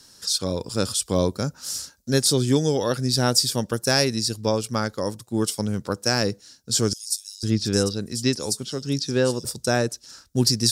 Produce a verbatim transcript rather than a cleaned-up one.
gesproken. Net zoals jongere organisaties van partijen die zich boos maken over de koers van hun partij een soort ritueel zijn. Is dit ook een soort ritueel? Wat veel tijd moet die